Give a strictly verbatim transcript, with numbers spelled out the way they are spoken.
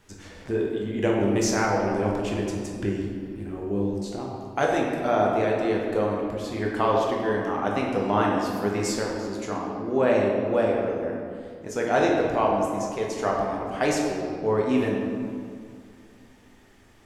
That you don't want to miss out on the opportunity to be, you know, a world star. I think uh, the idea of going to pursue your college degree or not, I think the line is for these circles is drawn way, way earlier. It's like, I think the problem is these kids dropping out of high school or even